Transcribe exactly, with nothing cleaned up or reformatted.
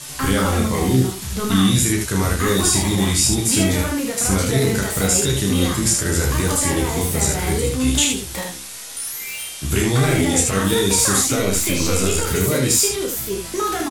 Прямо на полу и, изредка моргая седыми ресницами, смотрел, как проскакивают искры за дверцами плотно закрытой печи. Временами, не справляясь с усталостью, глаза закрывались,